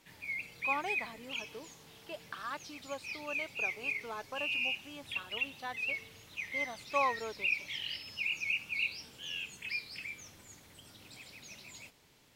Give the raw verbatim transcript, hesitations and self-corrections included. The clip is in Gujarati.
કોણે ધાર્યું હતું કે આ ચીજ વસ્તુઓને પ્રવેશ દ્વાર પર જ મૂકવી એ સારો વિચાર છે? તે રસ્તો અવરોધે છે.